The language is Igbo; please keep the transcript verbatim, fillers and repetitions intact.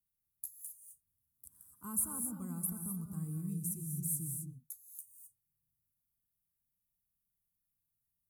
asaa mụbara asatọ mụtara iri ise na isii